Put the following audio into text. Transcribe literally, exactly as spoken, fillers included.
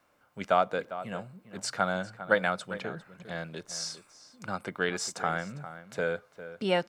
we thought that, you know, it's kind of, right now it's winter, and it's not the greatest time to be out